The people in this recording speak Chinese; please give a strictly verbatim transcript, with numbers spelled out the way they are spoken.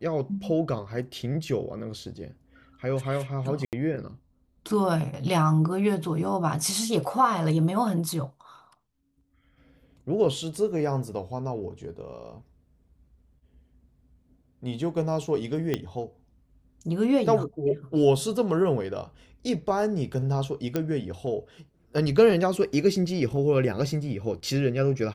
要剖港还挺久啊，那个时间，还有还有还有好几个月呢。对，两个月左右吧，其实也快了，也没有很久。如果是这个样子的话，那我觉得你就跟他说一个月以后。一个月以后。但我我我是这么认为的，一般你跟他说一个月以后，呃，你跟人家说一个星期以后或者两个星期以后，其实人家都觉得